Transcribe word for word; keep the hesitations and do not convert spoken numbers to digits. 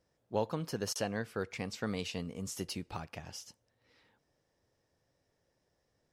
Welcome to the Center for Transformation Institute podcast.